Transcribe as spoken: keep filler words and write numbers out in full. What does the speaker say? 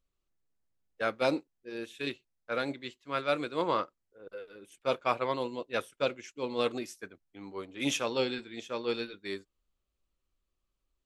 Ya ben e, şey herhangi bir ihtimal vermedim ama e, süper kahraman olma ya süper güçlü olmalarını istedim film boyunca. İnşallah öyledir, inşallah öyledir diye.